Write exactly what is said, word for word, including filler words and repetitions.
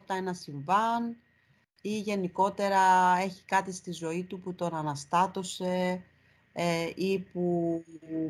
ένα συμβάν ή γενικότερα έχει κάτι στη ζωή του που τον αναστάτωσε ε, ή που